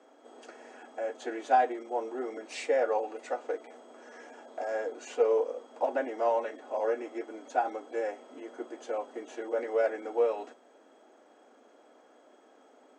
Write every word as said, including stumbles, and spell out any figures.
uh, to reside in one room and share all the traffic. Uh, so on any morning or any given time of day, you could be talking to anywhere in the world.